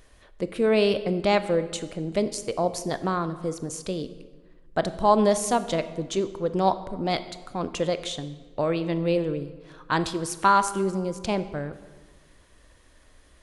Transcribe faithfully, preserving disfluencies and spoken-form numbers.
The curé endeavoured to convince the obstinate man of his mistake, but upon this subject the Duke would not permit contradiction or even raillery, and he was fast losing his temper.